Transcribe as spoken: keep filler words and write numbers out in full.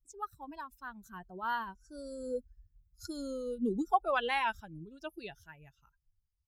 ไม่ใช่ว่าเขาไม่รับฟังค่ะแต่ว่าคือคือหนูเพิ่งเข้าไปวันแรกค่ะหนูไม่รู้จะคุยกับใครอะค่ะ